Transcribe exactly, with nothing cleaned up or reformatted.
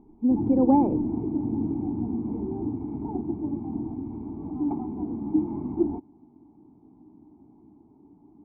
Let's get away.